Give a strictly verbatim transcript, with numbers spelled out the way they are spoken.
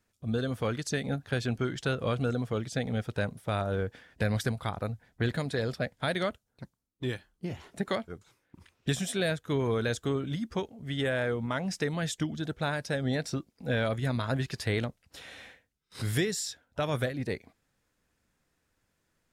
Og medlem af Folketinget, Kristian Bøgsted, også medlem af Folketinget med fra, fra øh, Danmarksdemokraterne. Velkommen til alle tre. Hej, det er godt? Tak. Ja. Yeah. Yeah. Det er godt. Yep. Jeg synes, lad os, gå, lad os gå lige på. Vi er jo mange stemmer i studiet, det plejer at tage mere tid, øh, og vi har meget, vi skal tale om. Hvis der var valg i dag,